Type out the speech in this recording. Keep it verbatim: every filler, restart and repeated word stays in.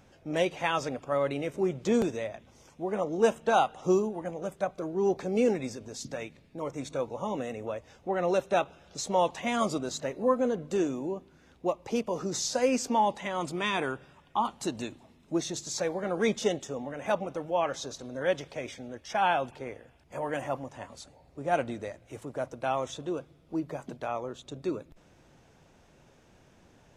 make housing a priority. And if we do that, we're going to lift up who? We're going to lift up the rural communities of this state, Northeast Oklahoma anyway. We're going to lift up the small towns of this state. We're going to do what people who say small towns matter ought to do, which is to say we're going to reach into them. We're going to help them with their water system and their education and their child care. And we're going to help them with housing. We've got to do that. If we've got the dollars to do it, we've got the dollars to do it.